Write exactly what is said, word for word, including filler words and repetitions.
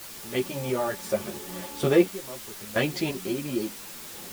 making the R X seven. So they came up with the nineteen eighty-eight